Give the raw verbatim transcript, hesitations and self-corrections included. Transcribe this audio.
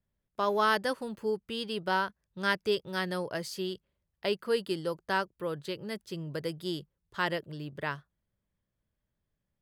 ꯄꯋꯥꯗ ꯍꯨꯝꯐꯨ ꯄꯤꯔꯤꯕ ꯉꯥꯇꯦꯛ ꯉꯥꯅꯧ ꯑꯁꯤ ꯑꯩꯈꯣꯏꯒꯤ ꯂꯣꯛꯇꯥꯛ ꯄ꯭ꯔꯣꯖꯦꯛꯅꯆꯤꯡꯕꯗꯒꯤ ꯐꯥꯔꯛꯂꯤꯕ꯭ꯔꯥ?